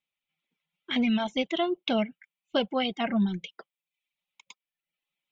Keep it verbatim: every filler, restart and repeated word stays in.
Además de traductor, fue poeta romántico.